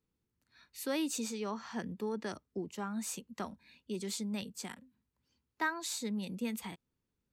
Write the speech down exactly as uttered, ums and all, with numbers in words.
所以其实有很多的武装行动，也就是内战。当时缅甸才